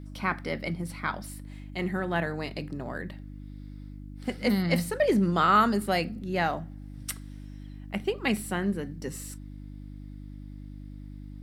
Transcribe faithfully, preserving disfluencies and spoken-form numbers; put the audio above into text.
captive in his house, and her letter went ignored. If, mm. if somebody's mom is like, yo, I think my son's a dis